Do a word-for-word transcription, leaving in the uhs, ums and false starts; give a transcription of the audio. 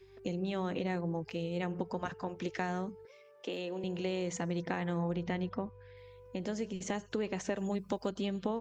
el mío era como que era un poco más complicado que un inglés americano o británico. Entonces quizás tuve que hacer muy poco tiempo